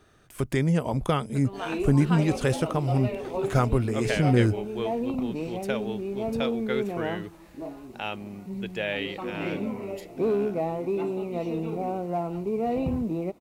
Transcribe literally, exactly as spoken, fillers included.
For denne her omgang i, på nitten niogtres, så kom hun i karambolage okay, okay. med... We'll, we'll, we'll, we'll, tell, we'll, we'll, tell, we'll go through um, the day and... Uh,